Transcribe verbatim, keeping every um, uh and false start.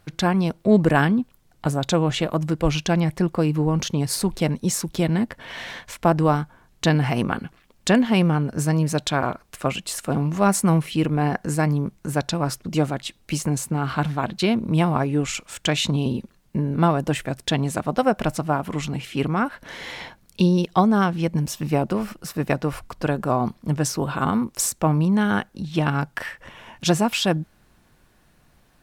Wypożyczanie ubrań, a zaczęło się od wypożyczania tylko i wyłącznie sukien i sukienek, wpadła Jen Heyman. Jen Heyman, zanim zaczęła tworzyć swoją własną firmę, zanim zaczęła studiować biznes na Harvardzie, miała już wcześniej małe doświadczenie zawodowe, pracowała w różnych firmach i ona w jednym z wywiadów, z wywiadów, którego wysłuchałam, wspomina, jak, że zawsze